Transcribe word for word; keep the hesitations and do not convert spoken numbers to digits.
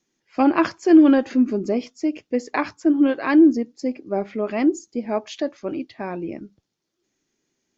Von achtzehnhundertfünfundsechzig bis achtzehnhunderteinundsiebzig war Florenz die Hauptstadt von Italien.